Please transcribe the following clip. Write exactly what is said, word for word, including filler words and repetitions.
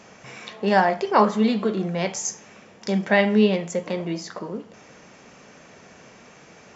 Yeah, I think I was really good in maths in primary and secondary school.